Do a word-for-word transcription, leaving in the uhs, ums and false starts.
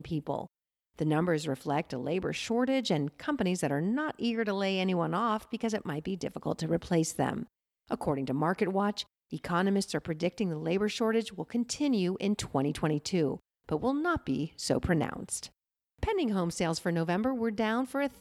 people. The numbers reflect a labor shortage and companies that are not eager to lay anyone off because it might be difficult to replace them. According to MarketWatch, economists are predicting the labor shortage will continue in twenty twenty-two, but will not be so pronounced. Pending home sales for November were down for a